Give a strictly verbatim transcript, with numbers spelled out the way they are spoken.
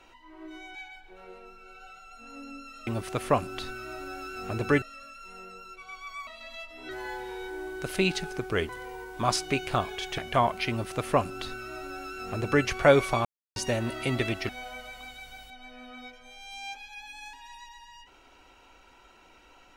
of the front, and the bridge. The feet of the bridge must be cut to the arching of the front, and the bridge profile is then individually.